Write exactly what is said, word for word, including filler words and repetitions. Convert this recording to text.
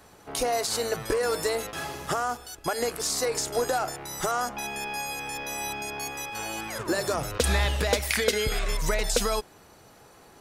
Cash in the building, huh? My nigga Shakes, what up, huh? Let go. Snapback fitted, retro.